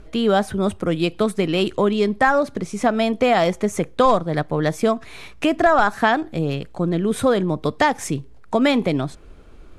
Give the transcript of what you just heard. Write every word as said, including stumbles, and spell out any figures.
unos proyectos de ley orientados precisamente a este sector de la población que trabajan eh, con el uso del mototaxi. Coméntenos.